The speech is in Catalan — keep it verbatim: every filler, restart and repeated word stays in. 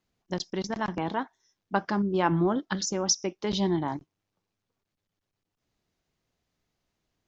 Després de la guerra va canviar molt el seu aspecte general.